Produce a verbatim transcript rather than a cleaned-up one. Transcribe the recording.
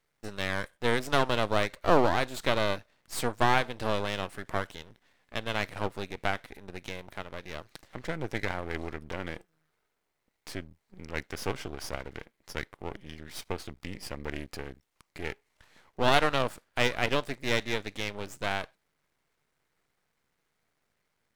in there. There is an element of like, oh, well, I just gotta survive until I land on free parking, and then I can hopefully get back into the game kind of idea. I'm trying to think of how they would have done it to, like, the socialist side of it. It's like, well, you're supposed to beat somebody to get... Well, I don't know if... I, I don't think the idea of the game was that